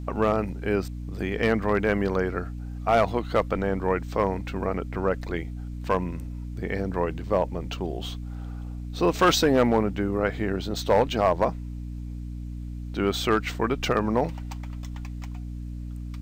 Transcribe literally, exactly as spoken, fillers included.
run is the Android emulator. I'll hook up an Android phone to run it directly from the Android development tools. So the first thing I'm going to do right here is install Java. Do a search for the terminal.